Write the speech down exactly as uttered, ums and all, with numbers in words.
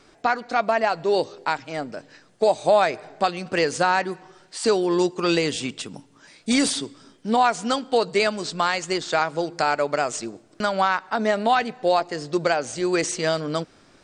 Para o trabalhador, a renda corrói para o empresário seu lucro legítimo. Isso nós não podemos mais deixar voltar ao Brasil. Não há a menor hipótese do Brasil esse ano não